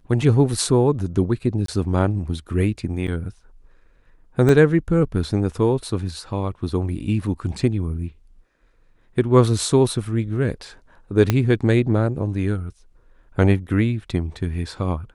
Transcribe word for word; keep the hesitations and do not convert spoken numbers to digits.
when Jehovah saw that the wickedness of man was great in the earth, and that every purpose in the thoughts of his heart was only evil continually, it was a source of regret that he had made man on the earth, and it grieved him to his heart.